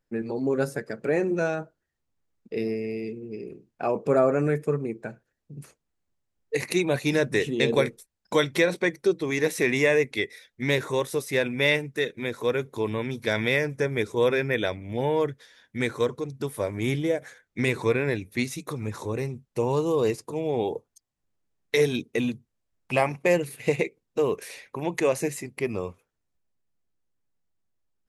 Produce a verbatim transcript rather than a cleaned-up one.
Mismo muro hasta que aprenda. Eh, ah, por ahora no hay formita. Es que imagínate, en Diría cual- cualquier aspecto de tu vida sería de que mejor socialmente, mejor económicamente, mejor en el amor, mejor con tu familia, mejor en el físico, mejor en todo. Es como el, el plan perfecto. ¿Cómo que vas a decir que no?